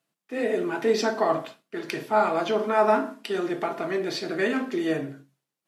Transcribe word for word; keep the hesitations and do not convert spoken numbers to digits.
Té el mateix acord pel que fa a la jornada que el Departament de Servei al Client.